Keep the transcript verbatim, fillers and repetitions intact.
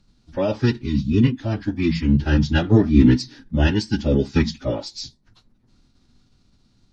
Profit is unit contribution times number of units minus the total fixed costs.